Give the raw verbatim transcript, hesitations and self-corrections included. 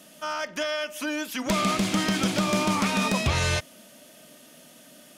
Like that since you walked through the door.